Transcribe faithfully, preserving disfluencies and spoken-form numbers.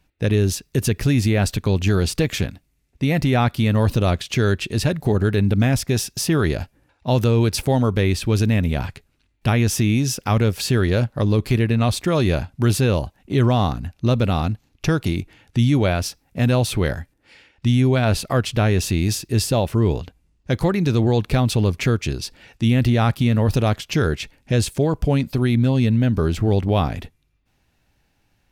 that is, its ecclesiastical jurisdiction. The Antiochian Orthodox Church is headquartered in Damascus, Syria, although its former base was in Antioch. Dioceses out of Syria are located in Australia, Brazil, Iran, Lebanon, Turkey, the U S, and elsewhere. The U S Archdiocese is self-ruled. According to the World Council of Churches, the Antiochian Orthodox Church has four point three million members worldwide.